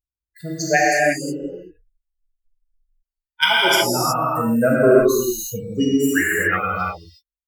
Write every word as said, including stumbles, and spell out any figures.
comes back to me. I was not a numbers complete freak when I was